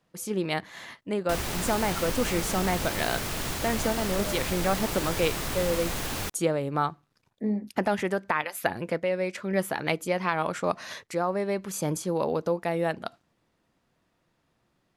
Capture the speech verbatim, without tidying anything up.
游戏里面那个一笑奈何就是肖奈本人，但是肖奈没有解释，你知道他怎么给贝微微解围吗？嗯，他当时就打着伞，给贝微撑着伞来接他，然后说只要微微不嫌弃我，我都甘愿的。